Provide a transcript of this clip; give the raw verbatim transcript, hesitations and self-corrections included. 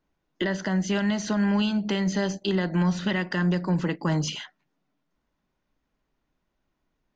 Las canciones son muy intensas y la atmósfera cambia con frecuencia.